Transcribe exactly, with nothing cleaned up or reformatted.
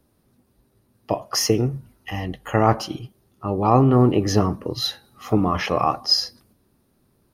Boxing and karate are well known examples for martial arts.